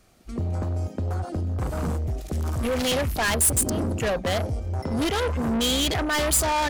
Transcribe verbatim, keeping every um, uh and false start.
You made a five sixteenths drill bit. You don't need a miter saw